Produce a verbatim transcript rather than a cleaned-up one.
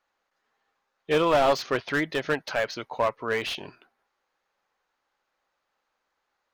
It allows for three different types of cooperation.